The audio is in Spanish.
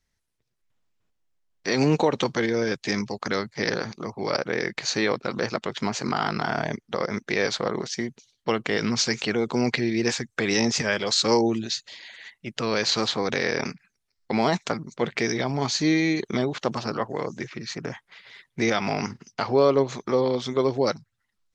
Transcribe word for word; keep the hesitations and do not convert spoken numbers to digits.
En un corto periodo de tiempo creo que lo jugaré, qué sé yo, tal vez la próxima semana em- lo empiezo o algo así, porque no sé, quiero como que vivir esa experiencia de los Souls y todo eso sobre cómo es tal, porque digamos así me gusta pasar los juegos difíciles. Digamos, ¿has jugado los, los God of War?